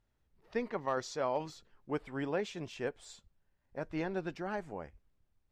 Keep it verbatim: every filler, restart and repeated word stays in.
Think of ourselves with relationships at the end of the driveway.